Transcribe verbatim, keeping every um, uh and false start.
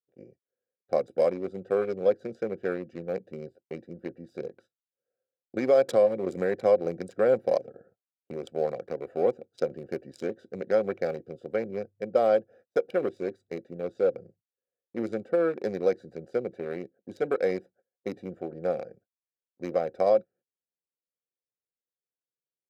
He, Todd's body was interred in Lexington Cemetery June nineteenth, eighteen fifty-six. Levi Todd was Mary Todd Lincoln's grandfather. He was born October fourth, seventeen fifty-six, in Montgomery County, Pennsylvania, and died September sixth, eighteen oh seven. He was interred in the Lexington Cemetery December eighth, eighteen forty-nine. Levi Todd